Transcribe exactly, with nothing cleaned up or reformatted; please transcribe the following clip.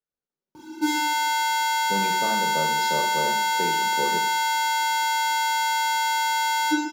When you find a bug in the software, please report it.